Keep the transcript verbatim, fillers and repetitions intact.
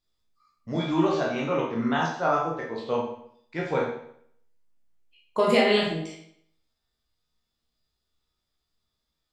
Muy duro sabiendo lo que más trabajo te costó. ¿Qué fue? Confiar en la gente.